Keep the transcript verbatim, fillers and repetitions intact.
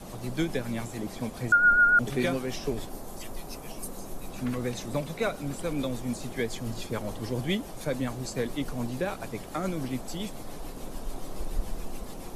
Les deux dernières élections présidentielles, on fait une mauvaise chose. C'est une mauvaise chose. En tout cas, nous sommes dans une situation différente aujourd'hui. Fabien Roussel est candidat avec un objectif,